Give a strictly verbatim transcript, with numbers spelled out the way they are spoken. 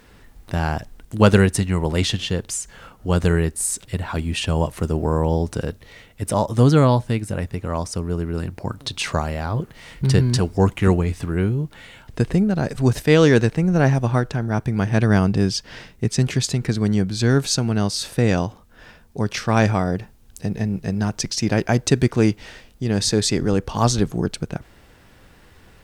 that whether it's in your relationships, whether it's in how you show up for the world, and it's all, those are all things that I think are also really, really important to try out, to, mm-hmm. to work your way through. The thing that I, with failure, the thing that I have a hard time wrapping my head around is, it's interesting because when you observe someone else fail or try hard and, and, and not succeed, I, I typically, you know, associate really positive words with that.